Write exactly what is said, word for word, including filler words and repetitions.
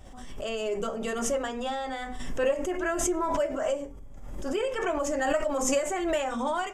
eh, yo no sé mañana, pero este próximo pues eh, tú tienes que promocionarlo como si es el mejor